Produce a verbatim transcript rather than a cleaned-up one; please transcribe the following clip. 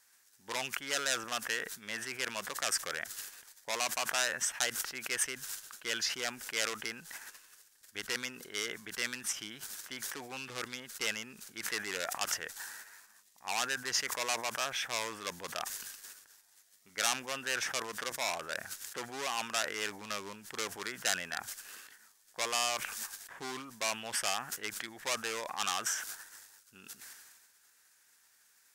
Bronchial অ্যাজমাতে ম্যাজিকের মতো কাজ করে। কলা পাতায় citric acid, calcium, carotene, vitamin A, vitamin C, তিক্ত গুণধর্মী ট্যানিন ইত্যাদি আছে। আমাদের দেশে কলা পাতা সহজলভ্যতা, গ্রামগঞ্জের সর্বত্র পাওয়া যায়, তবুও আমরা এর গুণাগুণ পুরোপুরি জানি না। কলার ফুল বা মোচা একটি উপাদেয় আনাজ।